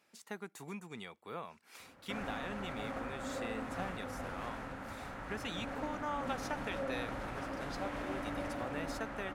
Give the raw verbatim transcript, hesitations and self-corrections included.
해시태그 두근두근이었고요. 김나연님이 보내주신 사연이었어요. 그래서 이 코너가 시작될 때 샤브디디 전에 시작될